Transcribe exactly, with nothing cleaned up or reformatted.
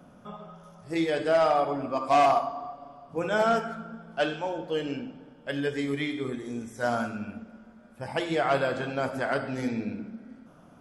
هي دار البقاء، هناك الموطن الذي يريده الإنسان. فحي على جنات عدن